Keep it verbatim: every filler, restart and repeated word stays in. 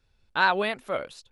I went first.